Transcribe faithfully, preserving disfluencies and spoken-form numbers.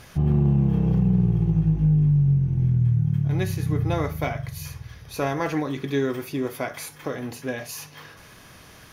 And this is with no effects, so imagine what you could do with a few effects put into this.